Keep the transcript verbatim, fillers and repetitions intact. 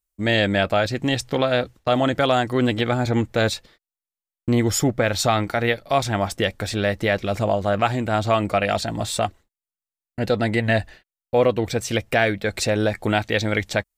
meemejä, tai sitten niistä tulee, tai moni pelaaja kuitenkin vähän semmoinen niinku supersankariasemassa, tiedätkö, silleen tietyllä tavalla, tai vähintään sankariasemassa. Että jotenkin ne odotukset sille käytökselle, kun nähtiin esimerkiksi Jack